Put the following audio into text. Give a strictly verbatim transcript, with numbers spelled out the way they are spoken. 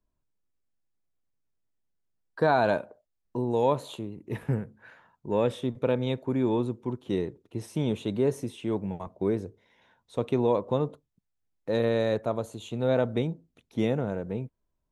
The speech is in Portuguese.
Cara, Lost, Lost pra mim é curioso por quê? Porque sim, eu cheguei a assistir alguma coisa, só que lo- quando é, tava assistindo eu era bem pequeno, era bem